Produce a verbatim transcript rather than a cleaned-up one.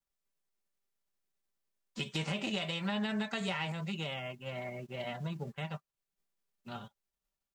chị chị thấy cái gà đen nó nó nó có dài hơn cái gà gà gà mấy vùng khác không? Ờ.